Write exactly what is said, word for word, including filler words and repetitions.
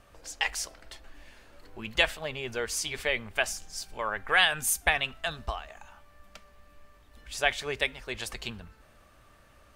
It's excellent. We definitely need our seafaring vessels for a grand spanning empire. Which is actually technically just a kingdom.